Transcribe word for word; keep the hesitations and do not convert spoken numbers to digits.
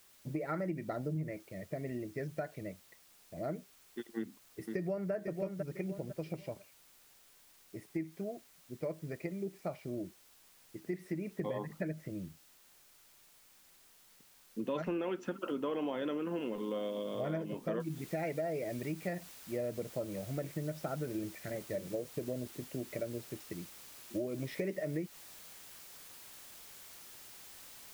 عملي بيبقى عندهم هناك، يعني تعمل الامتياز بتاعك هناك. تمام. ستيب واحد ده انت بتقعد تذاكر له تمنتاشر شهر. ستيب اتنين بتقعد تذاكر له تسع شهور. ستيب تلاتة بتبقى هناك ثلاث سنين. انت اصلا ناوي تسافر لدوله معينه منهم ولا؟ وانا التارجت بتاعي بقى يا امريكا يا بريطانيا، هما الاثنين نفس عدد الامتحانات، يعني لو ستيب واحد وستيب اتنين والكلام ده ستيب تلاتة. ومشكله امريكا